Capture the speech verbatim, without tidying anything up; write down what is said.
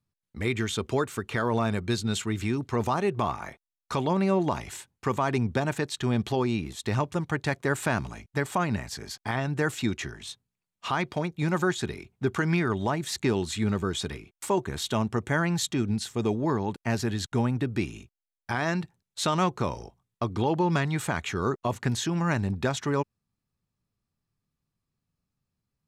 Major support for Carolina Business Review provided by Colonial Life, providing benefits to employees to help them protect their family, their finances, and their futures. High Point University, the premier life skills university, focused on preparing students for the world as it is going to be. And Sunoco, a global manufacturer of consumer and industrial